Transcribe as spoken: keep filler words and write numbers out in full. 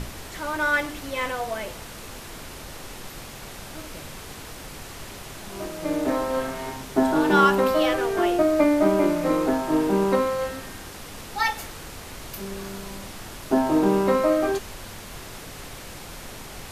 Turn on piano light. Turn off piano light. What?